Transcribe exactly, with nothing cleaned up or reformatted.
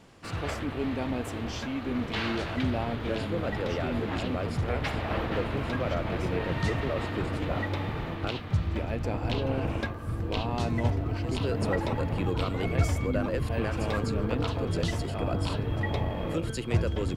Aus Kostengründen damals entschieden, die Anlage... Das Rohmaterial für diesen Malztag sind hundertfünf Quadratmillimeter Viertel aus Küstenstahl. Die alte Halle war noch bestückt. zwölfhundert Kilogramm Ringes wurde am elften März neunzehnhundertachtundsechzig gewachsen. fünfzig Meter pro Sekunde.